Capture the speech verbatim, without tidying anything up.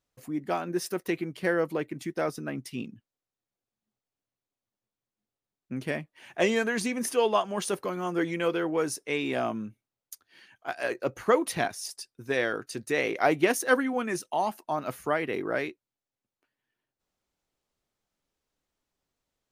if we had gotten this stuff taken care of like in two thousand nineteen. Okay. And, you know, there's even still a lot more stuff going on there. You know, there was a, um, a, a protest there today. I guess everyone is off on a Friday, right?